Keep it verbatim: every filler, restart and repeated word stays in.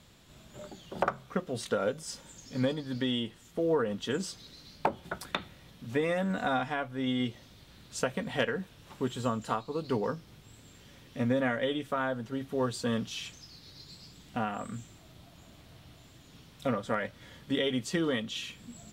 cripple studs, and they need to be four inches. Then I uh, have the second header, which is on top of the door, and then our eighty-five and three-fourths inch, um, oh no, sorry, the eighty-two inch